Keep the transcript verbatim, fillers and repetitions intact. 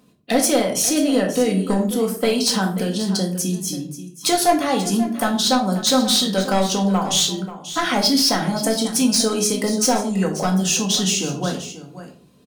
而且谢丽尔对于工作非常的认真积极，就算他已经当上了正式的高中老师，他还是想要再去进修一些跟教育有关的硕士学位。